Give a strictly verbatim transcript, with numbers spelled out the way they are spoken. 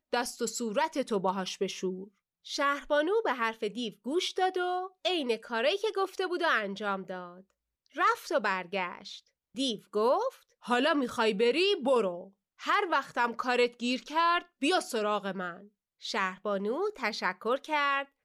دست و صورت تو باهاش بشور. شهربانو به حرف دیو گوش داد و عین کاری که گفته بود و انجام داد. رفت و برگشت. دیو گفت حالا میخوای بری برو. هر وقتم کارت گیر کرد بیا سراغ من. شهربانو تشکر کرد